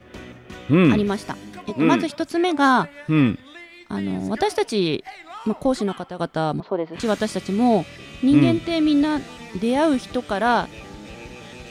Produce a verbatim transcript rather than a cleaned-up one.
ありました。うんえっと、まず一つ目が、うん、あの私たち、まあ、講師の方々もそうですし私たちも人間ってみんな出会う人から